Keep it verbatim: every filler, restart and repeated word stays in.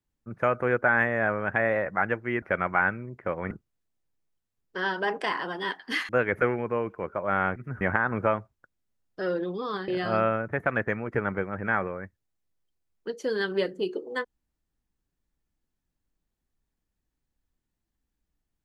Cho Toyota hay là hay bán cho Vin, kiểu là bán kiểu À, bán cả bạn ạ. tức là cái showroom ô tô của cậu là nhiều hãng đúng không? Ừ, đúng rồi. Thì, ờ, Ờ, thế sau này thấy môi trường làm việc nó thế nào rồi? môi trường làm việc thì cũng đang